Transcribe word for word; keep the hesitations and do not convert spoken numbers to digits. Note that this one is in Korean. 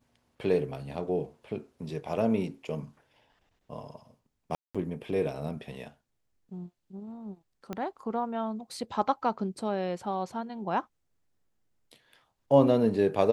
플레이를 많이 하고 플- 이제 바람이 좀 어, 많이 불면 플레이를 안 하는 편이야. 음, 음, 그래? 그러면 혹시 바닷가 근처에서 사는 거야? 어, 나는 이제 바다